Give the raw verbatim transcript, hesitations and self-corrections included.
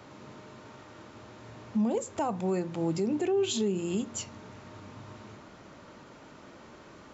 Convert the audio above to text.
Мы с тобой будем дружить.